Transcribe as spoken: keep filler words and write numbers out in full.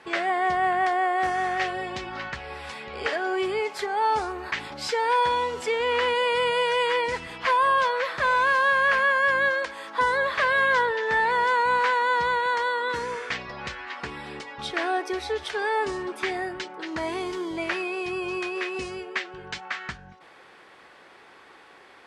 yeah, 有一种生机。这就是春天的美丽。